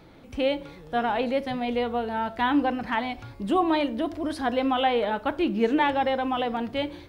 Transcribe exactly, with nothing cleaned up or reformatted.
थिए तर अहिले चाहिँ मैले अब काम गर्न थालेँ जो मैले जो पुरुषहरूले मलाई कति घृणा गरेर मलाई भन्थे